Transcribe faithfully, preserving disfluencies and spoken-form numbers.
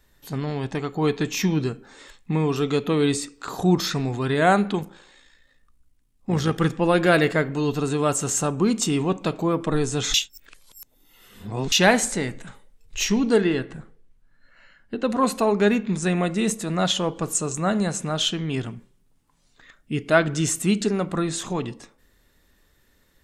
Ну, это какое-то чудо. Мы уже готовились к худшему варианту. Уже предполагали, как будут развиваться события, и вот такое произошло. Счастье это? Чудо ли это? Это просто алгоритм взаимодействия нашего подсознания с нашим миром. И так действительно происходит.